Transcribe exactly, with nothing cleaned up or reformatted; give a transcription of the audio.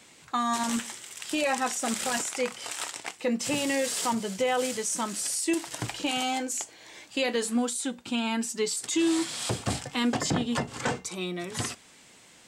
Um, here I have some plastic containers from the deli. There's some soup cans. Here there's more soup cans. There's two empty containers.